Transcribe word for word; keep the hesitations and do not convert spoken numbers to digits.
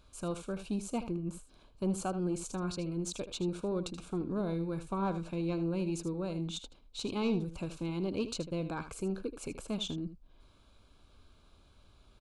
herself for a few seconds, then suddenly starting and stretching forward to the front row where five of her young ladies were wedged, she aimed with her fan at each of their backs in quick succession.